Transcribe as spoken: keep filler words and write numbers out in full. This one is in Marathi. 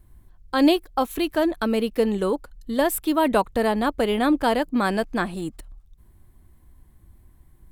अनेक आफ्रिकन अमेरिकन लोक लस किंवा डॉक्टरांना परिणामकारक मानत नाहीत.